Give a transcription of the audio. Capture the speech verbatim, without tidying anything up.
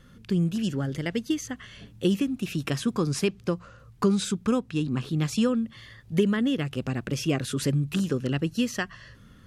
individual de la belleza e identifica su concepto con su propia imaginación, de manera que para apreciar su sentido de la belleza